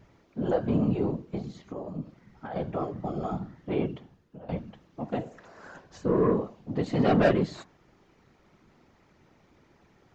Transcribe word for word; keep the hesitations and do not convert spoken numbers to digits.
loving you is wrong. I don't wanna read, right? Okay, so this is a very